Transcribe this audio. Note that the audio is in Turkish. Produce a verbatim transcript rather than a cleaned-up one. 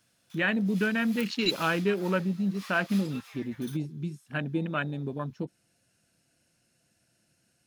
Yani, bu dönemde şey, aile olabildiğince sakin olması gerekiyor. Biz biz, hani, benim annem babam çok